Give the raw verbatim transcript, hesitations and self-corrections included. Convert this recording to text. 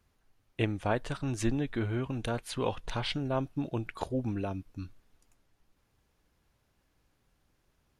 Im weiteren Sinne gehören dazu auch Taschenlampen und Grubenlampen.